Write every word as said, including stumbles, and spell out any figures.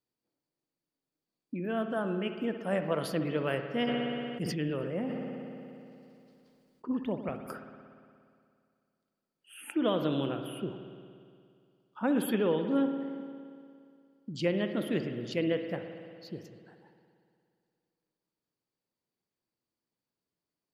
유효하다 Mekke'ye Taif arasında bir rivayette getirildi oraya. Kuru toprak. Su lazım buna, su. Hangi su oldu? Cennetten su getirildi, cennetten su getirildi.